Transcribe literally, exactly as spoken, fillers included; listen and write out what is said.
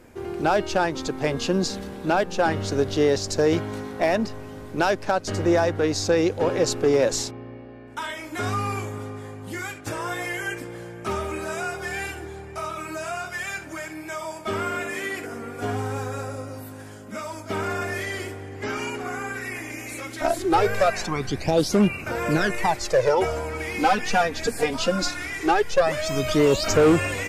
No change to pensions, no change to the G S T, and no cuts to the A B C or S B S. I know you're tired of loving, of loving with nobody to love, nobody, nobody. So just uh, no cuts to education, no cuts to health, no change to pensions, no change to the G S T.